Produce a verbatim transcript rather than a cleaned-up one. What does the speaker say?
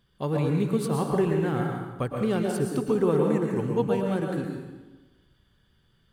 அவர் இன்னைக்கும் சாப்பிடலைன்னா பட்னியால செத்து போயிடுவாரோன்னு எனக்கு ரொம்ப பயமா இருக்கு.